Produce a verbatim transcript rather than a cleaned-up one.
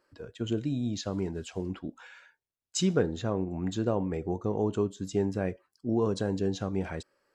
的，就是利益上面的冲突。基本上我们知道美国跟欧洲之间在乌俄战争上面还是